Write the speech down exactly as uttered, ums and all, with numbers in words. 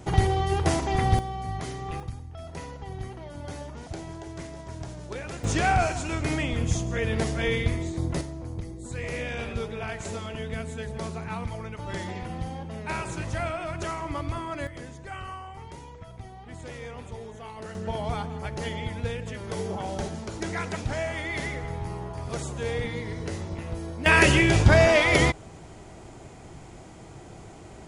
Well, the judge looked me straight in the face, said, look like, son, you got six months of alimony to pay. I said, Judge, all my money is gone. He said, I'm so sorry, boy, I can't let you go home. You got to pay or stay. Now you pay.